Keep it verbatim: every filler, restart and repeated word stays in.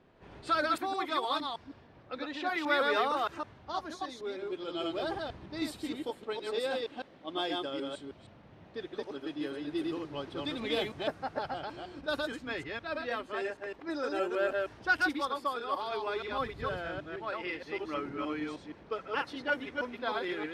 So before we go on, I'm going to show you where we are. Obviously we're in the middle of nowhere. These two footprints here, I made those. Did a couple of videos, you did it right, John. Didn't we go? That's just me, yeah? Nobody else here, middle of nowhere. It's actually by the side of the highway, you might, uh, you might hear some road noise, but actually nobody comes down here.